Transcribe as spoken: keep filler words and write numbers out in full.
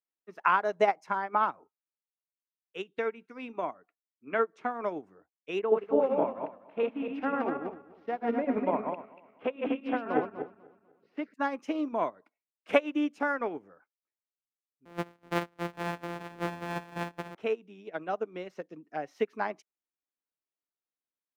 is out of that timeout. eight thirty-three mark, Nurk turnover. eight oh four mark, K D turnover. seven minute mark, K D turnover. six nineteen mark, K D turnover. K D, another miss at the uh, six nineteen.